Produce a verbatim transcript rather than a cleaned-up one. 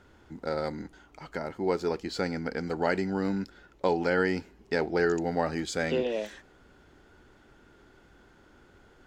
um, oh God, who was it? Like you sang in the in the writing room. Oh, Larry. Yeah, Larry Wilmore. He was saying. Yeah.